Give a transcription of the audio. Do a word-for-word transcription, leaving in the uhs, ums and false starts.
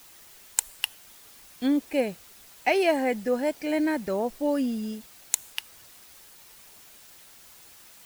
Nke eye he do hekle na dɔwɔƒewo yiyi.